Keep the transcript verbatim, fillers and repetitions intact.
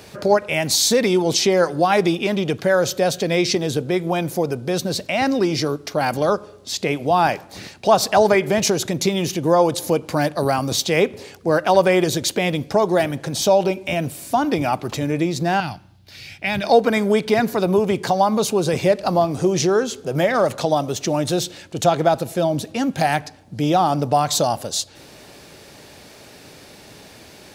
Airport and city will share why the Indy to Paris destination is a big win for the business and leisure traveler statewide. Plus, Elevate Ventures continues to grow its footprint around the state, where Elevate is expanding programming, consulting, and funding opportunities now. And opening weekend for the movie Columbus was a hit among Hoosiers. The mayor of Columbus joins us to talk about the film's impact beyond the box office.